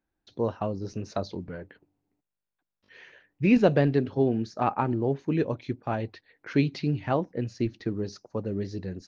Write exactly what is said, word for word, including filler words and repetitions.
municipal houses in Sasolburg. These abandoned homes are unlawfully occupied, creating health and safety risk for the residents.